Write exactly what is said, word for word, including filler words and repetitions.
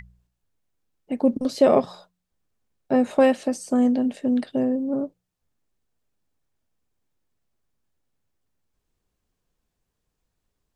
Ja gut, muss ja auch äh, feuerfest sein dann für den Grill, ne?